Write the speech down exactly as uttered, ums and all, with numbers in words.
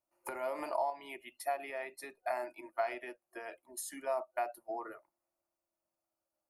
The Roman army retaliated and invaded the Insula Patuvorum.